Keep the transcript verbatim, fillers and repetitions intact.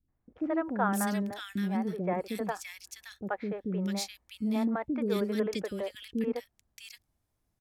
അവസരം കാണാമെന്ന് ഞാൻ വിചാരിച്ചതാ. പക്ഷെ പിന്നെ ഞാൻ മറ്റ് ജോലികളിൽപ്പെട്ട് തിര